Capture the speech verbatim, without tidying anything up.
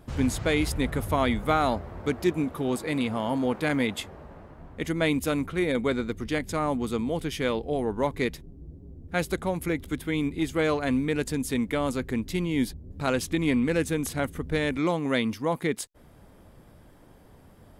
open space near Kafayu Val, but didn't cause any harm or damage. It remains unclear whether the projectile was a mortar shell or a rocket. As the conflict between Israel and militants in Gaza continues, Palestinian militants have prepared long-range rockets